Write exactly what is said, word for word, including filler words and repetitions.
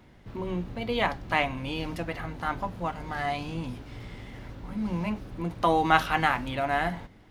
มึงไม่ได้อยากแต่งนี่มึงจะไปทำตามครอบครัวทำไมโอ้ยมึงแม่งมึงโตมาขนาดนี้แล้วนะ